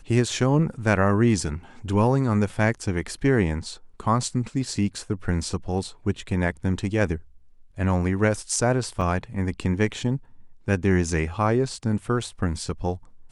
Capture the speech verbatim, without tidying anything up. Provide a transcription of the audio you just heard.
He has shown that our reason, dwelling on the facts of experience, constantly seeks the principles which connect them together, and only rests satisfied in the conviction that there is a highest and first principle,